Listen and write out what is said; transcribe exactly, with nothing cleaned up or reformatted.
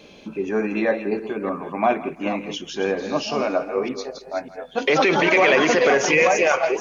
que yo diría que esto es lo normal que tiene que suceder, no solo en la provincia, sino a nivel. Esto implica que la vicepresidencia